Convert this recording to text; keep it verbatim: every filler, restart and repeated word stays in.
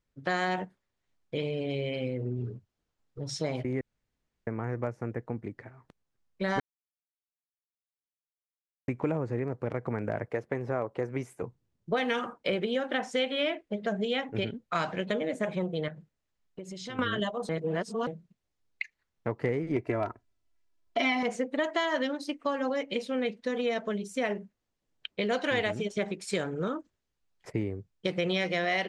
dar, eh, no sé, Sí, además es bastante complicado. claro. ¿Películas o series me puedes recomendar? ¿Qué has pensado? ¿Qué has visto? Bueno, eh, vi otra serie estos días que, Ujú, ah, pero también es argentina, que se llama ujú. La Voz de la Ciudad. Ok, ¿y de qué va? Eh, se trata de un psicólogo, es una historia policial. El otro era Ujú, ciencia ficción, ¿no? sí, Que tenía que ver